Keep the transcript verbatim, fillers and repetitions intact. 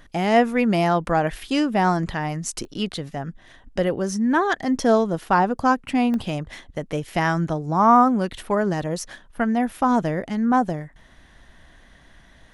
Every mail brought a few valentines to each of them, but it was not until the five o'clock train came that they found the long-looked-for letters from their father and mother.